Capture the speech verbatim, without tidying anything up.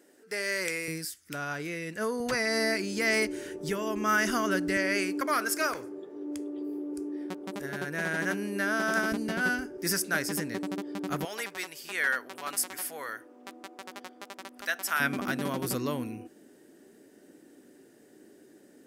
Days flying away, yeah, you're my holiday. Come on, let's go. Na, na, na, na, na. This is nice, isn't it? I've only been here once before. But that time I know I was alone.